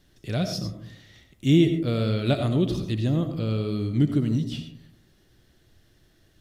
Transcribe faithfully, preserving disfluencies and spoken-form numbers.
hélas. Et euh, là, un autre, eh bien, euh, me communique